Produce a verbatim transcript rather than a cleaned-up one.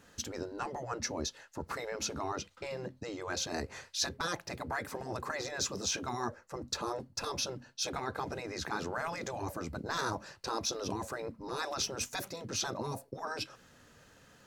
to be the number one choice for premium cigars in the U S A. Sit back, take a break from all the craziness with a cigar from Tom, Thompson Cigar Company. These guys rarely do offers, but now Thompson is offering my listeners fifteen percent off orders